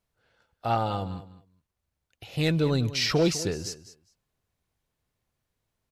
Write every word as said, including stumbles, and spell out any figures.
um, handling choices